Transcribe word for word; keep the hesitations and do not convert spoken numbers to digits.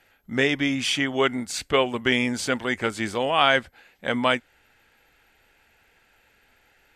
maybe she wouldn't spill the beans simply because he's alive and might